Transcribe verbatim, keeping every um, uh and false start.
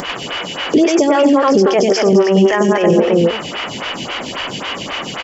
Please tell me how to get to Meidan Lane.